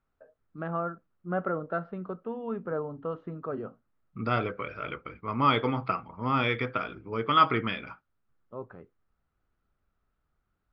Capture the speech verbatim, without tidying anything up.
Mejor me preguntas cinco tú y pregunto cinco yo. Dale pues, dale pues. Vamos a ver cómo estamos. Vamos a ver qué tal. Voy con la primera. Ok.